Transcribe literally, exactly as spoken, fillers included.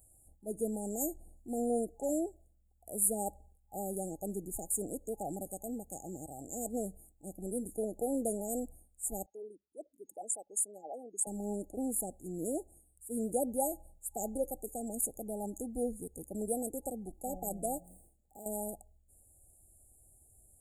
bagaimana mengungkung zat uh, yang akan jadi vaksin itu. Kalau mereka kan pakai mRNA nih, nah kemudian dikungkung dengan suatu lipid gitu kan, suatu senyawa yang bisa mengungkung zat ini sehingga dia stabil ketika masuk ke dalam tubuh gitu. Kemudian nanti terbuka hmm. pada uh,